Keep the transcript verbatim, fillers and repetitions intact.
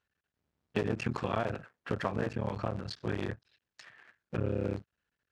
也挺可爱的，这长得也挺好看的，所以，呃，